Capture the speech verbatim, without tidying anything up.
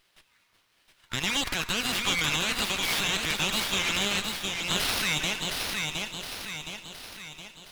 Анимотка даже вспоминает о сыне, даже вспоминает о сыне, о сыне, о сыне, о сыне.